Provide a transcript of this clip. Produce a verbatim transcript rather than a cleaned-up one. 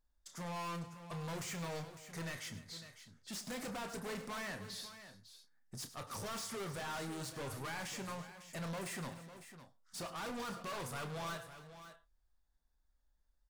strong emotional connections. Just think about the great brands. It's a cluster of values, both rational and emotional. So I want both. I want